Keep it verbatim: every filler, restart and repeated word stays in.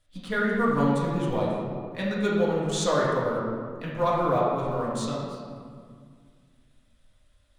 He carried her home to his wife, and the good woman was sorry for her and brought her up with her own sons.